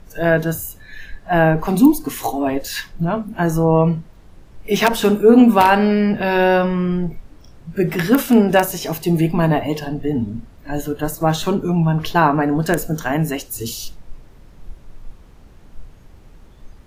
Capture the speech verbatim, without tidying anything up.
äh, des äh, Konsums gefreut. Ne? Also ich habe schon irgendwann ähm, begriffen, dass ich auf dem Weg meiner Eltern bin. Also das war schon irgendwann klar. Meine Mutter ist mit dreiundsechzig